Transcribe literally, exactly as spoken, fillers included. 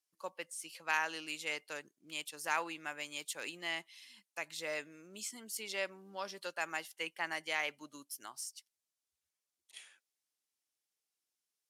kopec si chválili, že je to niečo zaujímavé, niečo iné. Takže myslím si, že môže to tam mať v tej Kanade aj budúcnosť.